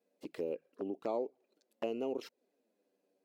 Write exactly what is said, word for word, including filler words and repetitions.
Fica o local a não responder.